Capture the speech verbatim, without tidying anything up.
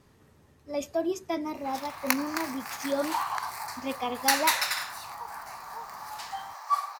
La historia está narrada con una dicción recargada